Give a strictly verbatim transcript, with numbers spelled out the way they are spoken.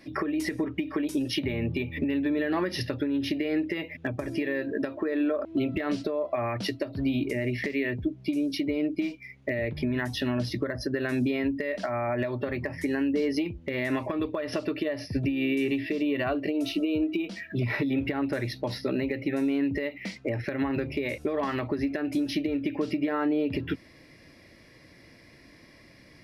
piccoli seppur piccoli incidenti. Nel duemilanove c'è stato un incidente, a partire da quello l'impianto ha accettato di eh, riferire tutti gli incidenti eh, che minacciano la sicurezza dell'ambiente alle autorità finlandesi, eh, ma quando poi è stato chiesto di riferire altri incidenti l'impianto ha risposto negativamente, eh, affermando che loro hanno così tanti incidenti quotidiani che tutti